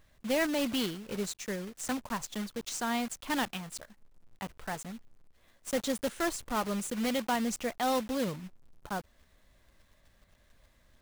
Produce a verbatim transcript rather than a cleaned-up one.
There may be, it is true, some questions which science cannot answer, at present, such as the first problem submitted by Mister L. Bloom, Pub.